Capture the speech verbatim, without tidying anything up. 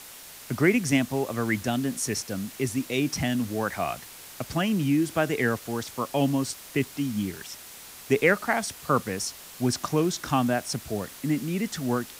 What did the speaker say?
A great example of a redundant system is the A ten Warthog, a plane used by the Air Force for almost fifty years. The aircraft's purpose was close combat support, and it needed to work